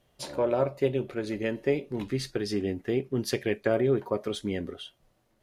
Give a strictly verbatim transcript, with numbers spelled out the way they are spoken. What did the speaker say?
La escolar tiene un presidente, un vicepresidente, un secretario y cuatro miembros.